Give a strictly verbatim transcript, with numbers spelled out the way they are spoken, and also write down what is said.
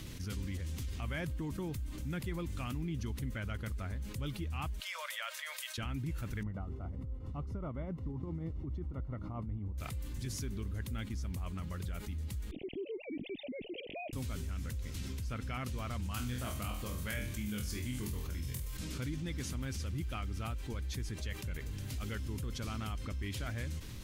जरूरी है। अवैध टोटो न केवल कानूनी जोखिम पैदा करता है बल्कि आपकी और यात्रियों की जान भी खतरे में डालता है। अक्सर अवैध टोटो में उचित रखरखाव नहीं होता, जिससे दुर्घटना की संभावना बढ़ जाती है। का ध्यान रखें। सरकार द्वारा मान्यता प्राप्त और वैध डीलर से ही टोटो खरीदें। खरीदने के समय सभी कागजात को अच्छे से चेक करें। अगर टोटो चलाना आपका पेशा है